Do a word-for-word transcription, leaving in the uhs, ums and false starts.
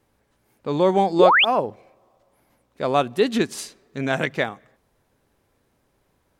The Lord won't look, oh, got a lot of digits in that account.